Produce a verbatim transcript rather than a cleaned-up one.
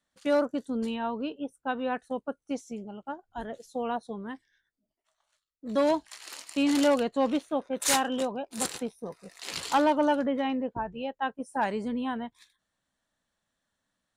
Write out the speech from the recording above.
Pure की चुन्नी आओगी, इसका भी आठ सौ पच्चीस सिंगल का और सोलह सौ में दो तीन लोगे चौबीस सौ के, चार लोगे बत्तीस सौ के। अलग अलग डिजाइन दिखा दिए ताकि सारी जनिया ने